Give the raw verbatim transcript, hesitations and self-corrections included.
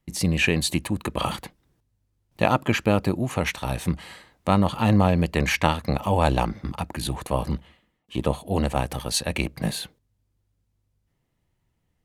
Medizinische Institut gebracht. Der abgesperrte Uferstreifen war noch einmal mit den starken Auerlampen abgesucht worden, jedoch ohne weiteres Ergebnis.